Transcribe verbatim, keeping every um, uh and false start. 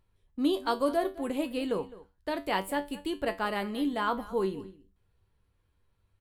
मी अगोदर पुढे गेलो तर त्याचा किती प्रकारांनी लाभ होईल.